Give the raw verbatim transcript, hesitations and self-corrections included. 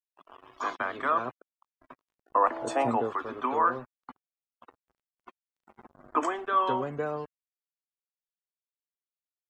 And back up. A rectangle for the door. The window. The window.